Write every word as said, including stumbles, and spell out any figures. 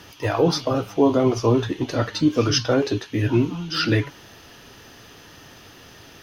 Der Auswahlvorgang sollte interaktiver gestaltet werden, schlägt